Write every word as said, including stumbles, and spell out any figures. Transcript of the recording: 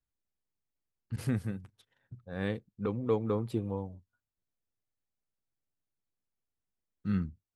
Đấy, đúng đúng đúng chuyên môn. Ừ.